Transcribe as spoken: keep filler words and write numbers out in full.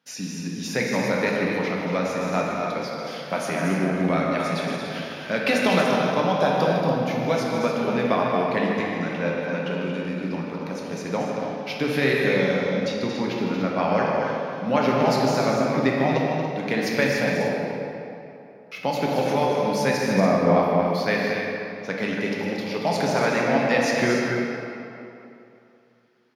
Il sait que dans sa tête, le prochain combat, c'est ça, de toute façon. Enfin, c'est le gros combat à venir, c'est sûr. Euh, Qu'est-ce que t'en attends? Comment t'attends quand tu vois ce qu'on va tourner par rapport aux qualités qu'on a, qu'on a déjà donné les deux dans le podcast précédent? Je te fais euh, un petit topo et je te donne la parole. Moi, je pense que ça va beaucoup dépendre de quelle espèce on voit. Je pense que Crawford, on sait ce qu'on va avoir, on sait sa qualité de contre. Je pense que ça va dépendre, est-ce que